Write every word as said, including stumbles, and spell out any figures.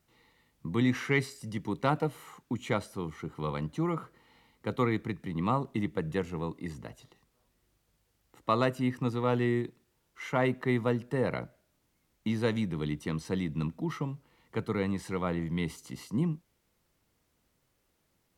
Были шесть депутатов, участвовавших в авантюрах, которые предпринимал или поддерживал издатель. В палате их называли «шайкой Вольтера» и завидовали тем солидным кушам, которые они срывали вместе с ним